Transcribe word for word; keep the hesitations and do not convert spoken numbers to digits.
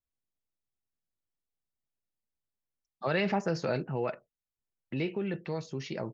هو انا ينفع اسال سؤال؟ هو ليه كل بتوع السوشي او